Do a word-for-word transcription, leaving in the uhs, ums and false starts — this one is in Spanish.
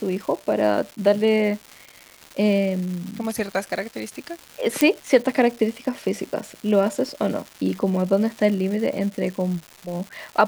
tu hijo para darle... Eh, ¿Como ciertas características? Eh, sí, ciertas características físicas. ¿Lo haces o no? Y como dónde está el límite entre como...